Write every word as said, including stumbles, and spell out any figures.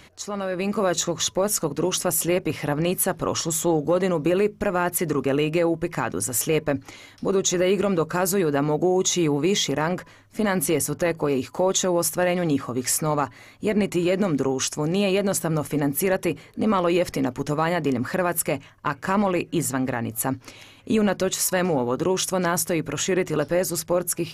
Članovi Vinkovačkog športskog društva slijepih Ravnica prošlu su u godinu bili prvaci druge lige u pikadu za slijepe. Budući da igrom dokazuju da mogu ući u viši rang, financije su te koje ih koče u ostvarenju njihovih snova, jer niti jednom društvu nije jednostavno financirati ni malo jeftina putovanja diljem Hrvatske, a kamoli izvan granica. I unatoč svemu ovo društvo nastoji proširiti lepezu sportskih